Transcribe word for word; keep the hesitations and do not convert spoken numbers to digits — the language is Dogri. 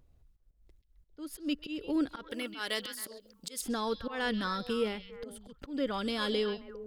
तुस मिकी हून अपने बारै दस्सो जे सनाओ थुआढ़ा नांऽ केह् ऐ तुस कुत्थूं दे रौह्‌ने आह्ले ओ